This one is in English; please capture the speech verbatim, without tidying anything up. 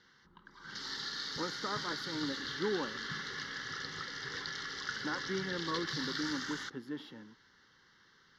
I want to start by saying that joy, not being an emotion, but being a disposition,